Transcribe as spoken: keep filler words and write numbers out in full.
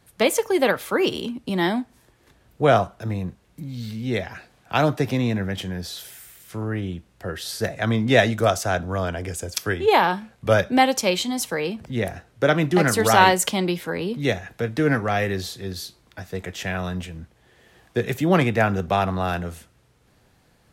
basically that are free, you know? Well, I mean, yeah. I don't think any intervention is free per se. I mean, yeah, you go outside and run. I guess that's free. Yeah. But meditation is free. Yeah. But I mean, doing Exercise it right. Exercise can be free. Yeah. But doing it right is, is I think, a challenge. And if you want to get down to the bottom line of